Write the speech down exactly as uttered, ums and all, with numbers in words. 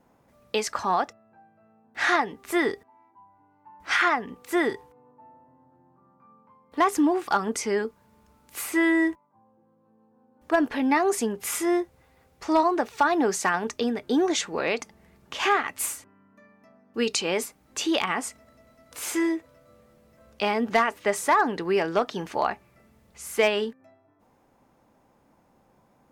is called 汉字汉字 Let's move on to 呲 When pronouncing 呲, prolong the final sound in the English word cats, which is ts, 呲, and that's the sound we are looking for. Say